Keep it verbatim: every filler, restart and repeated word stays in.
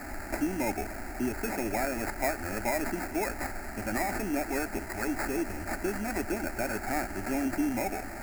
T-Mobile, the official wireless partner of Odyssey Sports. With an awesome network of great savings, there's never been a better time to join T-Mobile.